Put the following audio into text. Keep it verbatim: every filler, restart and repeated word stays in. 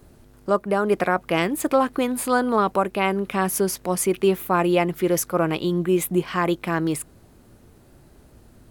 Lockdown diterapkan setelah Queensland melaporkan kasus positif varian virus corona Inggris di hari Kamis.